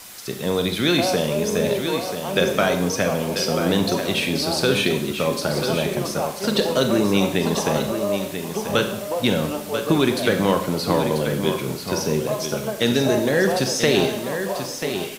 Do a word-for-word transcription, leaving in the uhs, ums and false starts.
And what he's really saying is that, really saying that Biden's having some mental issues associated with Alzheimer's and that kind of stuff. Such an ugly, mean thing to say. But, you know, who would expect more from this horrible individual to say that stuff? And then the nerve to say it, nerve to say it.